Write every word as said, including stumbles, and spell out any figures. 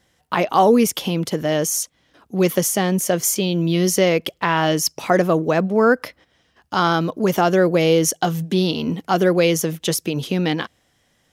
I always came to this with a sense of seeing music as part of a web work um, with other ways of being, other ways of just being human.